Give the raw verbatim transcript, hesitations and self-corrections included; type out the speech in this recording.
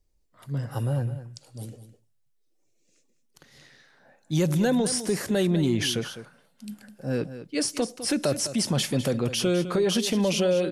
Amen. Amen. Amen. Jednemu z tych najmniejszych. Jest to cytat z Pisma Świętego. Czy kojarzycie może